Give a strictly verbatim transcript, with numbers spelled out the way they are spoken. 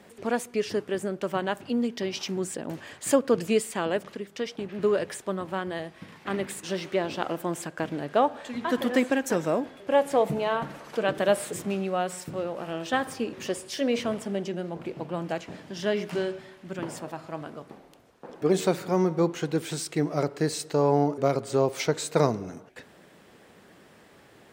po raz pierwszy reprezentowana w innej części muzeum. Są to dwie sale, w których wcześniej były eksponowane aneks rzeźbiarza Alfonsa Karnego. Czyli to tutaj pracował? Pracownia, która teraz zmieniła swoją aranżację i przez trzy miesiące będziemy mogli oglądać rzeźby Bronisława Chromego. Bronisław Chromy był przede wszystkim artystą bardzo wszechstronnym.